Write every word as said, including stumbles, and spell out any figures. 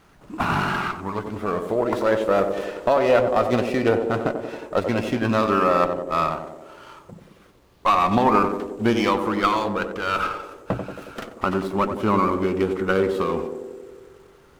We're looking for a forty slash five. Oh yeah, I was going to shoot a, I was going to shoot another uh, uh, uh, motor video for y'all, but uh, I just wasn't feeling real good yesterday, so